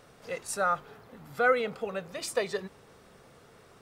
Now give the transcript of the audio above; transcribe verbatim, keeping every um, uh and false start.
It's uh, very important at this stage.